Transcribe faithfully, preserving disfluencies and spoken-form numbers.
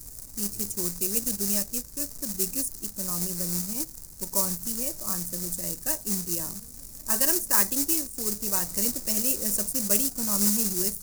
पीछे छोड़ते हुए जो दुनिया की फिफ्थ बिगेस्ट इकोनॉमी बनी है वो कौन सी है, तो आंसर हो जाएगा इंडिया। अगर हम स्टार्टिंग के फोर की बात करें तो पहले सबसे बड़ी इकोनॉमी है यूएस